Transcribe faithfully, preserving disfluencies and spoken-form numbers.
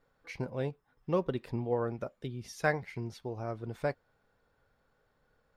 Unfortunately, nobody can warrant that these sanctions will have an effect.